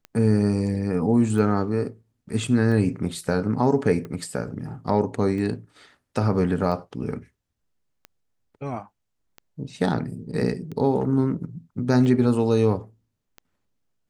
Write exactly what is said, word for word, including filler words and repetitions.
Ee, o yüzden abi eşimle nereye gitmek isterdim? Avrupa'ya gitmek isterdim ya. Avrupa'yı daha böyle rahat buluyorum. Değil mi? Yani e, o onun bence biraz olayı o.